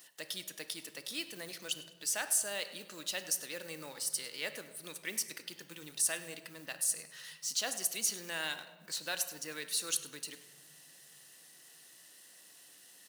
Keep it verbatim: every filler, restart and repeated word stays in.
такие-то, такие-то, такие-то, на них можно подписаться и получать достоверные новости. И это, ну, в принципе, какие-то были универсальные рекомендации. Сейчас действительно государство делает все, чтобы эти рекомендации